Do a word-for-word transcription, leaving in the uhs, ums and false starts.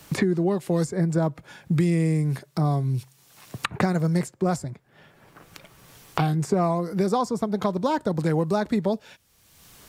to the workforce ends up being um, kind of a mixed blessing. And so there's also something called the Black Double Day, where black people